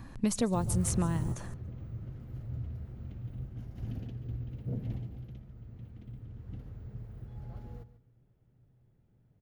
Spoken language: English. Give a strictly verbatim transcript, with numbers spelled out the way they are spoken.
Mister Watson smiled.